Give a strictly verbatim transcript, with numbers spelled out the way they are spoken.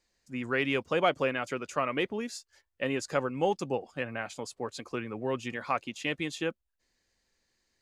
the radio play-by-play announcer of the Toronto Maple Leafs, and he has covered multiple international sports, including the World Junior Hockey Championship,